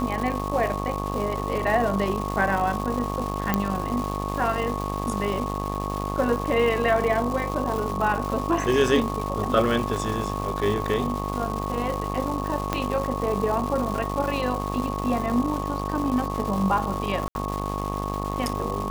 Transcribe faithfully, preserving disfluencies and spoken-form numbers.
tenían el fuerte, que era de donde disparaban pues estos cañones, ¿sabes? De, con los que le abrían huecos a los barcos. Para sí, sí, sí, totalmente, sí, sí, sí, ok, ok. Entonces es un castillo que te llevan por un recorrido y tiene muchos caminos que son bajo tierra, ¿cierto?